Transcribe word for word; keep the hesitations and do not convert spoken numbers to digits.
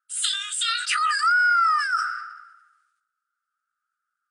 新鲜出炉。